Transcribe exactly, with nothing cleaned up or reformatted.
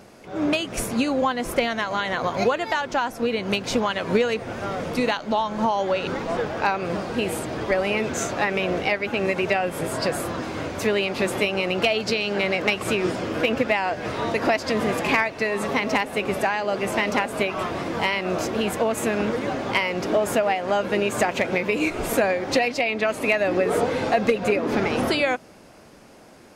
Makes you want to stay on that line that long? What about Joss Whedon makes you want to really do that long haul wait? Um, he's brilliant. I mean, everything that he does is just, it's really interesting and engaging, and it makes you think about the questions. His characters are fantastic, his dialogue is fantastic, and he's awesome. And also I love the new Star Trek movie. So J J and Joss together was a big deal for me. So you're a